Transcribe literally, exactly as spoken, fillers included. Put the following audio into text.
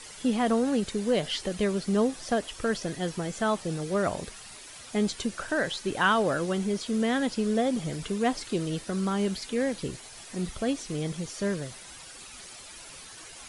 He had only to wish that there was no such person as myself in the world, and to curse the hour when his humanity led him to rescue me from my obscurity, and place me in his service.